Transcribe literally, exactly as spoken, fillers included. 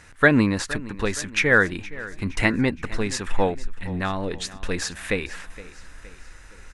Friendliness took the place of charity, contentment the place of hope, and knowledge the place of faith.